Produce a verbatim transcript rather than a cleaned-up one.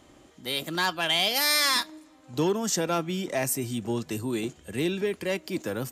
देखना पड़ेगा। दोनों शराबी ऐसे ही बोलते हुए रेलवे ट्रैक की तरफ